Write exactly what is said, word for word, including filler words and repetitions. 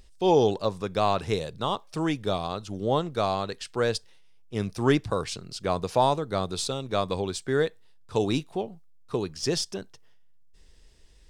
full of the Godhead. Not three gods, one God expressed in three persons. God the Father, God the Son, God the Holy Spirit, co-equal, co-existent,